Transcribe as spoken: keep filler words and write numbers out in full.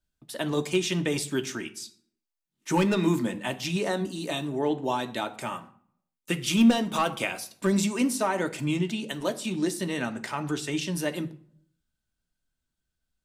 and location-based retreats. Join the movement at G M E N worldwide dot com. The G-Men podcast brings you inside our community and lets you listen in on the conversations that imp-